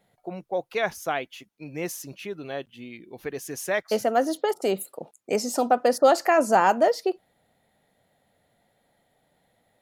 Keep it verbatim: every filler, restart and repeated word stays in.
como qualquer site nesse sentido, né, de oferecer sexo? Esse é mais específico. Esses são para pessoas casadas que